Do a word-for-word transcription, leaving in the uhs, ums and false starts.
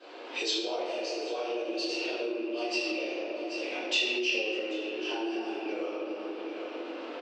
His wife is the violinist Helen Nightingale. They have two children, Hannah and Noah.